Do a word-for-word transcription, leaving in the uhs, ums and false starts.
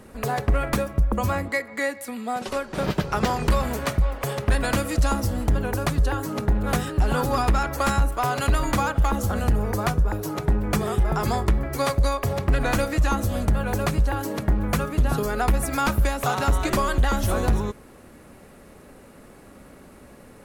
Like Rodo, from my get get to my godo, I'm on go. Then I know if you chance me, then I know if you chance me. I know who about pass, but I don't know about pass, I don't know about pass. I'm on go go, then I know if you chance me, then I know if you chance me. So when I miss my face, I just keep on dancing.